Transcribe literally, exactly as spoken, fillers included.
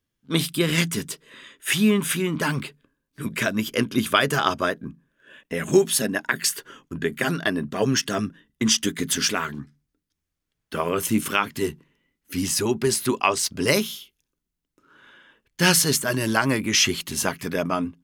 mich gerettet. Vielen, vielen Dank. Nun kann ich endlich weiterarbeiten.« Er hob seine Axt und begann, einen Baumstamm in Stücke zu schlagen. Dorothy fragte: »Wieso bist du aus Blech?« »Das ist eine lange Geschichte«, sagte der Mann.